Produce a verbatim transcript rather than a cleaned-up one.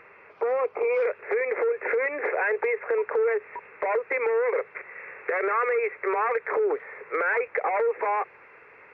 Boot hier fünf und fünf, ein bisschen Kurs Baltimore. Der Name ist Markus, Mike Alpha